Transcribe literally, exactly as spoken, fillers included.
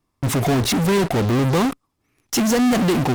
Phục hồi chữ V của Bloomberg trích dẫn nhận định của